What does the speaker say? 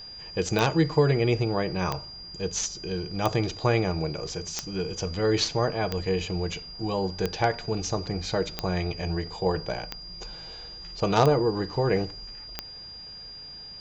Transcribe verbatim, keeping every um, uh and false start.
It's not recording anything right now. It's uh, nothing's playing on Windows. It's it's a very smart application which will detect when something starts playing and record that. So now that we're recording,